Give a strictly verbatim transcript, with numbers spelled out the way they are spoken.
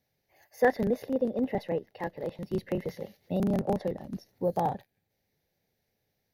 Certain misleading interest rate calculations used previously, mainly on auto loans, were barred.